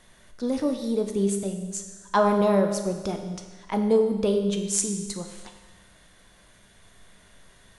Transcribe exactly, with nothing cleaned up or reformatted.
Little heed of these things, our nerves were deadened, and no danger seemed to afflict.